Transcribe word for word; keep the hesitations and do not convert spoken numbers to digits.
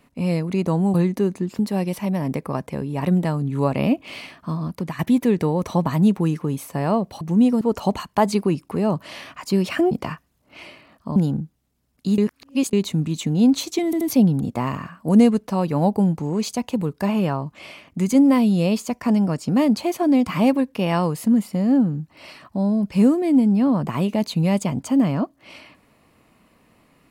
예, 우리 너무 걸두들분주하게 살면 안 될 것 같아요. 이 아름다운 유월에. 어, 또 나비들도 더 많이 보이고 있어요. 무미도 더 바빠지고 있고요. 아주 향이다. 어, 님, 일기를 준비 중인 취준생입니다. 오늘부터 영어 공부 시작해볼까 해요. 늦은 나이에 시작하는 거지만 최선을 다해볼게요. 웃음 웃음. 어, 배움에는요, 나이가 중요하지 않잖아요.